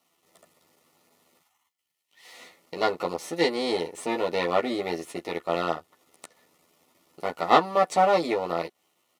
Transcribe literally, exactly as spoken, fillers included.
なんかもうすでにそういうので悪いイメージついてるから、なんかあんまチャラいような